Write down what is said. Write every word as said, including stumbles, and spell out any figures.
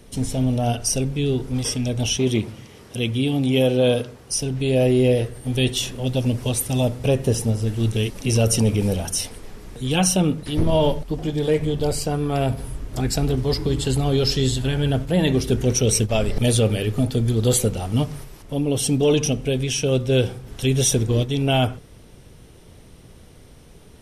Samo na Srbiju, mislim na jedan širi region, jer Srbija je već odavno postala pretesna za ljude iz acine generacije. Ja sam imao tu privilegiju da sam Aleksandra Boškovića znao još iz vremena pre nego što je počeo da se bavi Mezoamerikom, to je bilo dosta davno, pomalo simbolično, pre više od trideset godina.